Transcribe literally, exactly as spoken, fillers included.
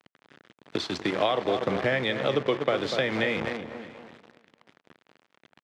This is the audible companion of the book by the same name.